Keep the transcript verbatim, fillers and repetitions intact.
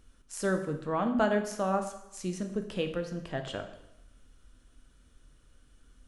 Serve with drawn buttered sauce, seasoned with capers and ketchup.